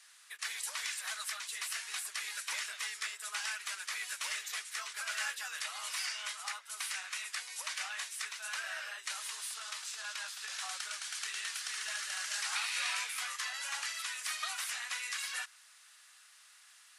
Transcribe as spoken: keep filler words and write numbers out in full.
Bir de bir de her azan kesinlikle bir de bir de bir meydana er gelir bir de bir çempiyon kameler gelir. Alsın adın senin daim zirvelere yazılsın şerefli adın bir filelere. Hadi olsa gelen biz seni izle.